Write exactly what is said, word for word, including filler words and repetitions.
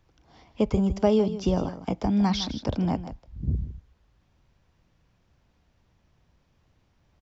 Это не твое дело, это наш интернет.